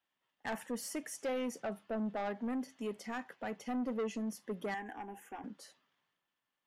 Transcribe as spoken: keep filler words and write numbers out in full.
After six days of bombardment, the attack by ten divisions began on a front.